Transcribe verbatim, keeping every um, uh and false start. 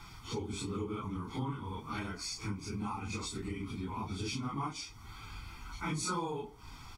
focus a little bit on their opponent, although Ajax tend to not adjust their game to the opposition that much. And so